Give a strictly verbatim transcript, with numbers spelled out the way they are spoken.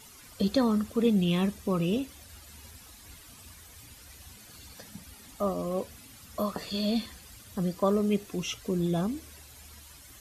এটা অন করে নেওয়ার পরে ওকে আমি কলমে পুশ করলাম।